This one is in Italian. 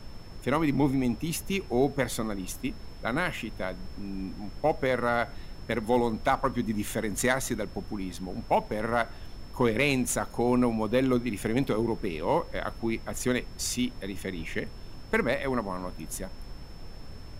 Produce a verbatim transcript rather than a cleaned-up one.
fenomeni movimentisti o personalisti, la nascita mh, un po' per, per volontà proprio di differenziarsi dal populismo, un po' per coerenza con un modello di riferimento europeo eh, a cui Azione si riferisce, per me è una buona notizia.